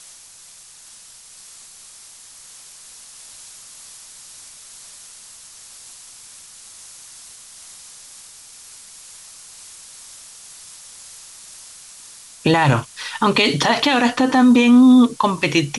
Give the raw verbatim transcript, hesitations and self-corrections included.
Claro, aunque sabes que ahora está también competitivo